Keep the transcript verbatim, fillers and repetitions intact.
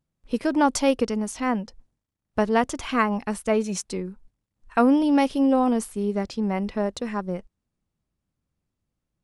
He could not take it in his hand, but let it hang as daisies do, only making Lorna see that he meant her to have it.